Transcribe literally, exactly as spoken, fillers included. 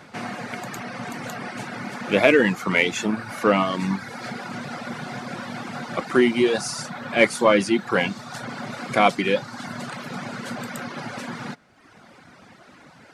the header information from a previous X Y Z print, copied it,